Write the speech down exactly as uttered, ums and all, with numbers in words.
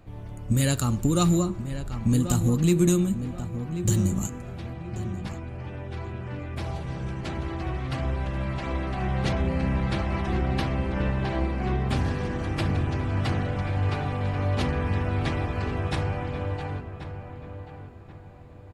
मेरा काम पूरा हुआ। मेरा काम मिलता हूँ अगली वीडियो में। मिलता हूँ अगली। धन्यवाद।